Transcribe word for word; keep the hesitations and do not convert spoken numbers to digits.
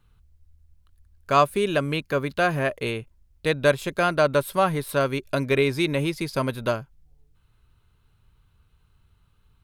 ਕਾਫੀ ਲੰਮੀ ਕਵਿਤਾ ਹੈ ਇਹ, ਤੇ ਦਰਸ਼ਕਾਂ ਦਾ ਦਸਵਾਂ ਹਿੱਸਾ ਵੀ ਅੰਗਰੇਜ਼ੀ ਨਹੀਂ ਸੀ ਸਮਝਦਾ.